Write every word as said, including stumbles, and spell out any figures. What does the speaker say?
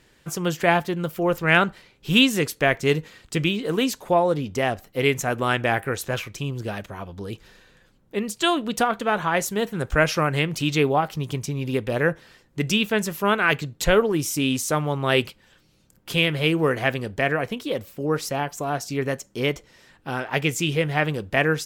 Johnson was drafted in the fourth round. He's expected to be at least quality depth at inside linebacker, or special teams guy probably. And still, we talked about Highsmith and the pressure on him. T J Watt, can he continue to get better? The defensive front, I could totally see someone like Cam Hayward having a better, I think he had four sacks last year. That's it. Uh, I could see him having a better